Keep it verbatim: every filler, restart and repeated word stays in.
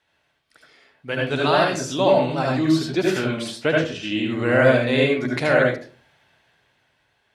When the line is long, I use a different strategy where I aim the character